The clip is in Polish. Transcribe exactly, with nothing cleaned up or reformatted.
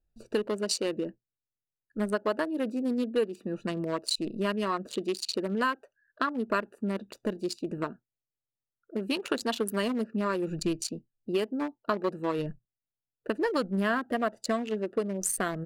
tylko za siebie. Na zakładanie rodziny nie byliśmy już najmłodsi. Ja miałam trzydzieści siedem lat, a mój partner czterdzieści dwa. Większość naszych znajomych miała już dzieci. Jedno albo dwoje. Pewnego dnia temat ciąży wypłynął sam